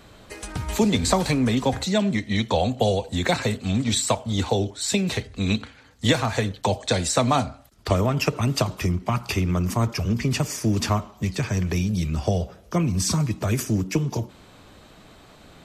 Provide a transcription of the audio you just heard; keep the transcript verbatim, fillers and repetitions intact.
歡迎收聽美國之音粵語廣播，而家係五月十二號星期五，以下係國際新聞。台灣出版集團八旗文化總編輯副策，亦即係李延賀，今年三月底赴中國